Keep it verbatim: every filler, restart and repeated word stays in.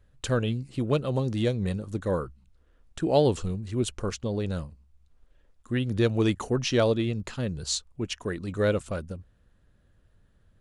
Turning, he went among the young men of the guard, to all of whom he was personally known, greeting them with a cordiality and kindness which greatly gratified them.